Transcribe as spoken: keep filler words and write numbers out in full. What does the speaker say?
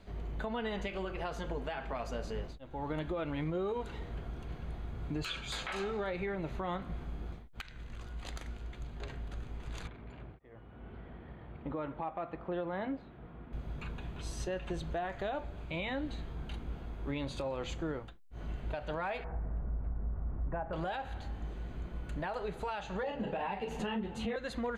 Come on in and take a look at how simple that process is. We're gonna go ahead and remove this screw right here in the front. Here. And go ahead and pop out the clear lens. Set this back up and reinstall our screw. Got the right, got the left. Now that we flash red in the back, it's time to tear this motor